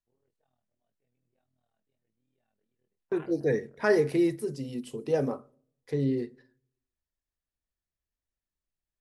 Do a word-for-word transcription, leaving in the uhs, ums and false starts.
对对对，它也可以自己储电嘛，可以。